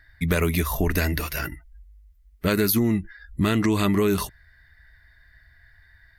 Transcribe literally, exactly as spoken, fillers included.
برای خوردن دادن. بعد از اون من رو همراه خ...